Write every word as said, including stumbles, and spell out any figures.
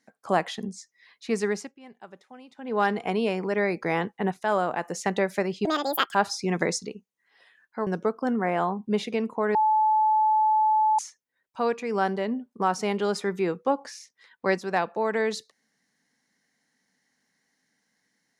collections. She is a recipient of a twenty twenty-one N E A Literary Grant and a fellow at the Center for the Humanities at Tufts University. Her work in the Brooklyn Rail, Michigan Quarterly, Poetry London, Los Angeles Review of Books, Words Without Borders,